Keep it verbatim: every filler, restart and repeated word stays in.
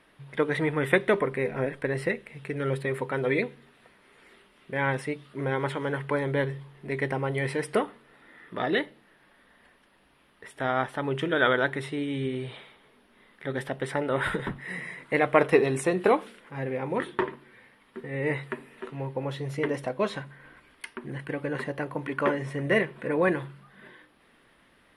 Creo que es el mismo efecto porque, a ver, espérense, que, que no lo estoy enfocando bien. Vean, así más o menos pueden ver de qué tamaño es esto, ¿vale? Está, está muy chulo, la verdad que sí. Lo que está pesando es la parte del centro. A ver, veamos eh, cómo, cómo se enciende esta cosa. Espero que no sea tan complicado de encender, pero bueno.